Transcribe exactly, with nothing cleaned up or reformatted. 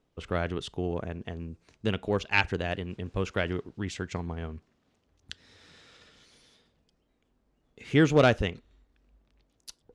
postgraduate school, and, and then, of course, after that in, in postgraduate research on my own. Here's what I think.